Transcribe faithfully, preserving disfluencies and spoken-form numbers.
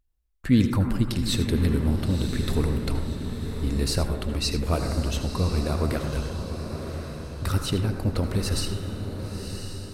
Puis il comprit qu'il se tenait le menton depuis trop longtemps. Il laissa retomber ses bras le long de son corps et la regarda. Graciella contemplait sa scie.